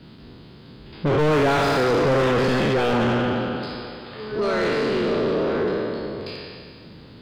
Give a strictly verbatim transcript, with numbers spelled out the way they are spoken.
The Holy Gospel according to Saint John. Glory to you, Lord.